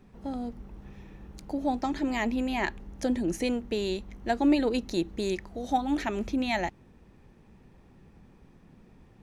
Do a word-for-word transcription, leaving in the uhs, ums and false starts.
เออกูคงต้องทำงานที่เนี่ยจนถึงสิ้นปีแล้วก็ไม่รู้อีกกี่ปีกูคงต้องทำที่เนี่ยแหละ